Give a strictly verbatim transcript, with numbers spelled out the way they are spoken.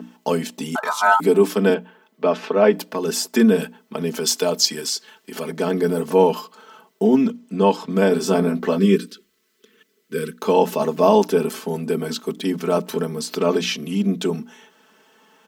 AfD gerufene Befreit Palästina Manifestaties die vergangene Woche und noch mehr seinen planiert. Der Co-Verwalter von dem Exekutivrat für dem australischen Judentum,